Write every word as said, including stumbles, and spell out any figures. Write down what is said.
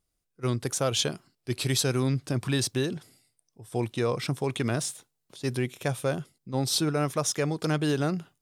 runt Exarche. Det kryssar runt en polisbil och folk gör som folk är mest. Sitter och dricker kaffe. Någon sular en flaska mot den här bilen.